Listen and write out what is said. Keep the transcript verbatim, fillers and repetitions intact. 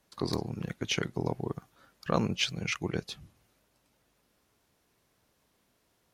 — сказал он мне, качая головою, — рано начинаешь гулять.